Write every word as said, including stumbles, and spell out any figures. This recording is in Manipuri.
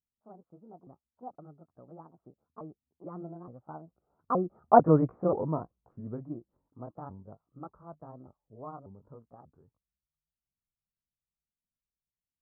ꯊꯋꯥꯏꯗ ꯁꯤꯖꯤꯟꯅꯗꯅ ꯀꯦꯠ ꯑꯃ ꯕꯨꯛ ꯇꯧꯕ ꯌꯥꯕꯁꯤ ꯑꯩ ꯌꯥꯝꯅ ꯅꯨꯡꯉꯥꯏꯕ ꯐꯥꯎꯏ꯫ ꯑꯩ ꯑꯣꯇꯣ ꯔꯤꯛꯁꯣ ꯑꯃ ꯊꯤꯕꯒꯤ ꯃꯇꯥꯡꯗ ꯃꯈꯥ ꯇꯥꯅ ꯋꯥꯕ ꯃꯊꯧ ꯇꯥꯗ꯭ꯔꯦ꯫